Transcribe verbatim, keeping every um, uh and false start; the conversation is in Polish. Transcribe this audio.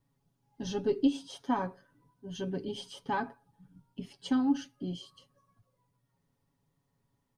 Żeby iść tak, żeby iść tak i wciąż iść.